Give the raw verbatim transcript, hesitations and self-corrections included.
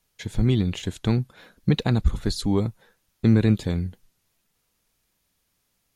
Familienstiftung mit einer Professur im Rinteln.